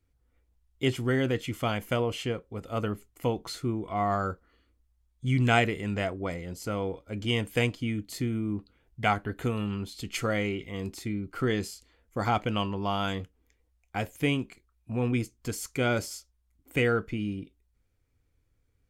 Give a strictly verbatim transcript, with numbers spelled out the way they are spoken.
it's rare that you find fellowship with other folks who are united in that way. And so, again, thank you to Doctor Coombs, to Trey, and to Chris for hopping on the line. I think when we discuss therapy,